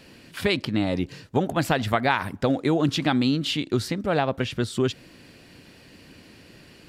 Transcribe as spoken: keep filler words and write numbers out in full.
Fake, Nery. Vamos começar devagar? Então, eu antigamente, eu sempre olhava para as pessoas...